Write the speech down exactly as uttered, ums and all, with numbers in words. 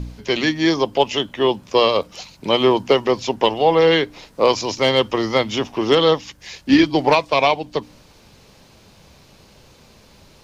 лиги, започвайки от, а, нали, от Еф Бет Суперволей, а, с нейния президент Живко Желев и добрата работа,